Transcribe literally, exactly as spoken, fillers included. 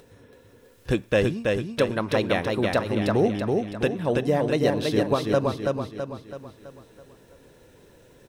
Thực tế, Thực tế trong năm hai nghìn không trăm hai mươi mốt, tỉnh Hậu Giang đã dành sự quan tâm